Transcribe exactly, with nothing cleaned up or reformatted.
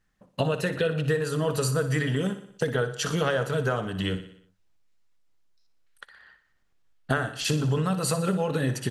Ama tekrar bir denizin ortasında diriliyor. Tekrar çıkıyor, hayatına devam ediyor. Ha, şimdi bunlar da sanırım oradan etkileniyor.